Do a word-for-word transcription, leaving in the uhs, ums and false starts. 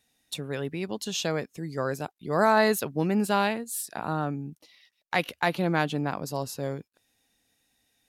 to really be able to show it through yours, your eyes, a woman's eyes. Um, I, I can imagine that was also